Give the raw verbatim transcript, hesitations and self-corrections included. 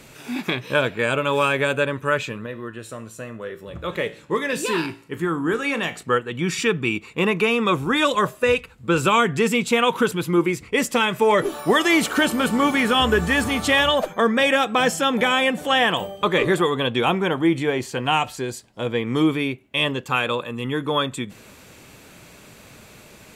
Okay, I don't know why I got that impression. Maybe we're just on the same wavelength. Okay, we're gonna see yeah. if you're really an expert, that you should be, in a game of real or fake bizarre Disney Channel Christmas movies. It's time for, were these Christmas movies on the Disney Channel or made up by some guy in flannel? Okay, here's what we're gonna do. I'm gonna read you a synopsis of a movie and the title, and then you're going to